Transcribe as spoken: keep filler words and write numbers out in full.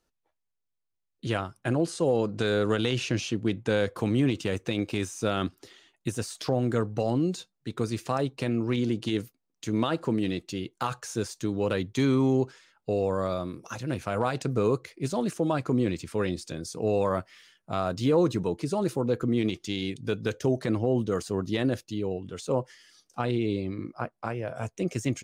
Yeah, and also the relationship with the community, I think, is um, is a stronger bond, because if I can really give to my community access to what I do, or um, I don't know, if I write a book, it's only for my community, for instance, or uh, the audiobook is only for the community, the, the token holders or the N F T holders. So I, I, I, I think it's interesting.